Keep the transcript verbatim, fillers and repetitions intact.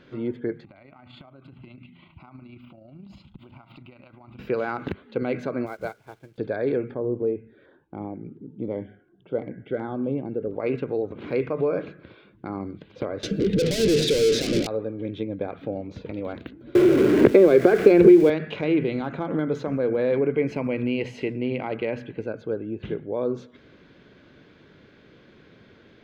the youth group today, I shudder to think how many forms would have to get everyone to fill out to make something like that happen today. It would probably, um, you know, drown, drown me under the weight of all the paperwork. Um, sorry, the point of this story is something other than whinging about forms, anyway. Anyway, back then we went caving. I can't remember somewhere where. It would have been somewhere near Sydney, I guess, because that's where the youth group was.